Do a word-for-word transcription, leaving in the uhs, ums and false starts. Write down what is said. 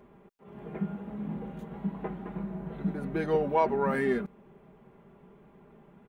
Look at this big old whopper right here.